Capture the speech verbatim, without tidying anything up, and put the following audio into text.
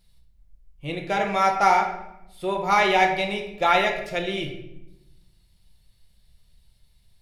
हिनकर माता शोभा याज्ञनिक गायक छलीह।